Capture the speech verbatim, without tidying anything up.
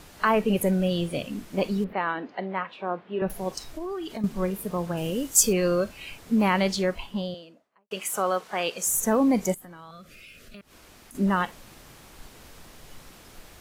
I think it's amazing that you found a natural, beautiful, totally embraceable way to manage your pain. I think solo play is so medicinal and not